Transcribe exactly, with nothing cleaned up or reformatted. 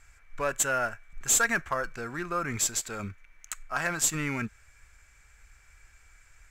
But uh, the second part, the reloading system, I haven't seen anyone